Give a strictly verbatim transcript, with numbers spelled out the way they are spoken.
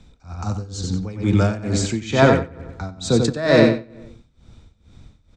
uh, others, and the way we learn is through sharing. Um, so today,